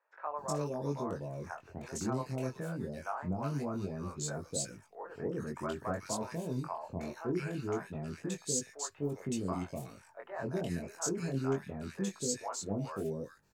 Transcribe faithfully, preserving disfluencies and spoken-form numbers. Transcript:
Colorado Boulevard, Pasadena, California, nine one one zero seven. Or to make your request by phone, call eight hundred, nine two six, one four eight five. Again, that's eight hundred, nine two six, one four